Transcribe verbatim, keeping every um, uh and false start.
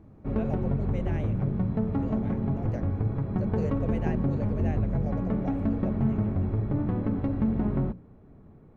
แล้วเราก็พูดไม่ได้ครับนึกออกไหมนอกจากจะเตือนก็ไม่ได้พูดอะไรก็ไม่ได้แล้วก็เราก็ต้องปล่อยให้ลูกเราเป็นอย่างนั้น